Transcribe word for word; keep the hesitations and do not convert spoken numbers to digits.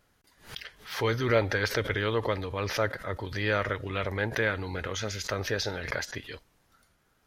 Fue durante este periodo cuando Balzac acudía regularmente a numerosas estancias en el castillo.